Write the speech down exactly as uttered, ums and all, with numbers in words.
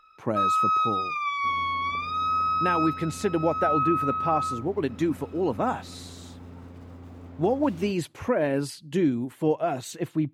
Prayers for Paul. Now we've considered what that will do for the pastors. What will it do for all of us? What would these prayers do for us if we